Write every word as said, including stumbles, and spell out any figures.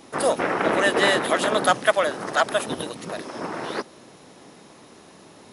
তো উপরে যে ঝলসানো তাপটা পড়ে তাপটা সহ্য করতে পারে।